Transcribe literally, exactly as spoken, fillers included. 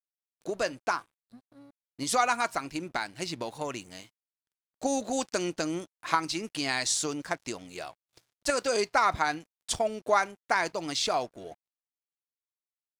股本大，你说要让它涨停板，还是不可能的。久久长长，行情行的顺较重要。这个对于大盘冲关带动的效果，